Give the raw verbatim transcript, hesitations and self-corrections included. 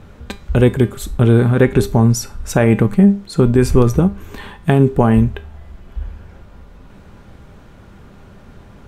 rec, rec response site. Okay, so this was the endpoint.